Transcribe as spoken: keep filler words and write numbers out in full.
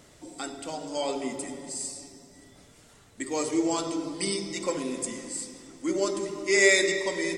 and town hall meetings because we want to meet the communities. We want to hear the community